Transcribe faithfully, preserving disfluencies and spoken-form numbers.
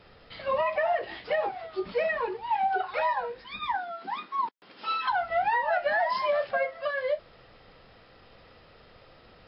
Oh my God! No! Get down! Get down! Oh no! Oh my God! She has my foot!